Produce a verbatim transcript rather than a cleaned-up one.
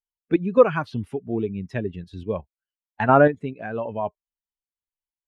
but you've got to have some footballing intelligence as well. And I don't think a lot of our